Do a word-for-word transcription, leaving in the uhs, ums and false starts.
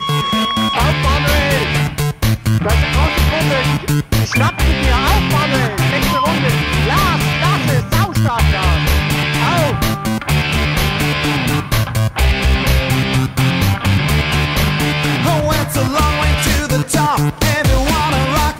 Auf, Manuel! Das ist eine große Gruppe! Schnapp dich hier! Auf, Manuel! Nächste Runde! Lars! Klasse! Saustark, Lars! Auf! Oh, it's a long way to the top. If you wanna rock,